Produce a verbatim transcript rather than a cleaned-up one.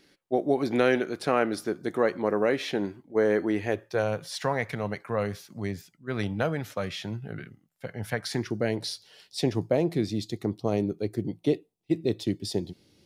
what, what was known at the time as the, the Great Moderation, where we had uh, strong economic growth with really no inflation. In fact, central banks, central bankers used to complain that they couldn't get hit their two percent